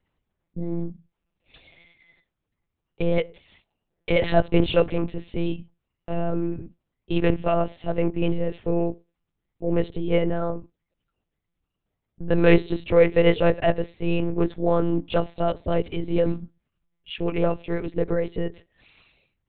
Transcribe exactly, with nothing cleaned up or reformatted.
Mm. It, it has been shocking to see, um, even for us having been here for almost a year now. The most destroyed village I've ever seen was one just outside Izium, shortly after it was liberated.